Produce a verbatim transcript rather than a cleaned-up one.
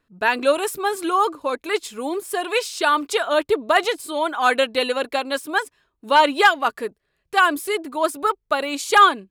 بنگلورس منٛز لوگ ہوٹلٕچ room service شامچہ ٲٹھہ بجہ سون آرڈر ڈیلیور کرنس منٛز واریاہ وقت تہٕ امہ سۭتۍ گوس بہٕ پریشان۔